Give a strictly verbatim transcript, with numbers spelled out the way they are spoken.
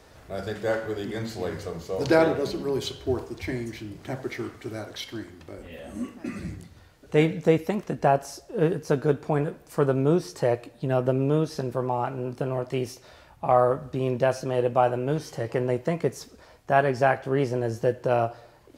And I think that really insulates them. So the data doesn't really support the change in temperature to that extreme, but yeah. they they think that that's it's a good point for the moose tick. You know, the moose in Vermont and the Northeast are being decimated by the moose tick, and they think it's that exact reason is that the